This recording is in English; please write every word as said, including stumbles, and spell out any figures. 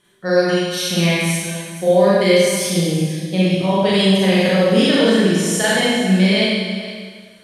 early chance for this team in the opening ten minutes. I believe it was in the seventh minute